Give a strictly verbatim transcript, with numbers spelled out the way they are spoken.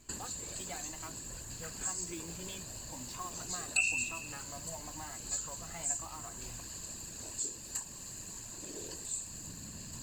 อีกอย่างนึงนะครับเวลคัมดริงที่นี่ผมชอบมากๆครับผมชอบน้ำมะม่วงมากๆแล้วเขาก็ให้แล้วก็อร่อยดี